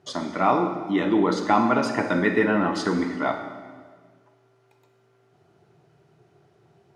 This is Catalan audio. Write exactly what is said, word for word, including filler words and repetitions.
central hi ha dues cambres que també tenen el seu mihrab.